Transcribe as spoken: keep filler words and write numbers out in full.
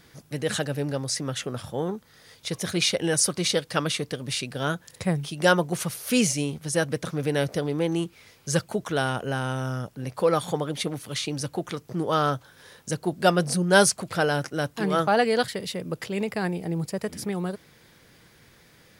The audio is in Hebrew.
ודרך אגב, הם גם עושים משהו נכון, שצריך לנסות להישאר כמה שיותר בשגרה, כן. כי גם הגוף הפיזי, וזה את בטח מבינה יותר ממני, זקוק ל, ל, לכל החומרים שמופרשים, זקוק לתנועה, זקוק, גם התזונה זקוקה לתנועה. אני יכולה להגיד לך ש, שבקליניקה אני, אני מוצאת את עצמי, אומרת,